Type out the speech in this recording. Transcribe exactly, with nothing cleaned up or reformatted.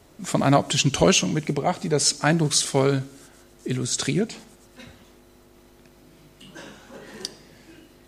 von einer optischen Täuschung mitgebracht, die das eindrucksvoll illustriert.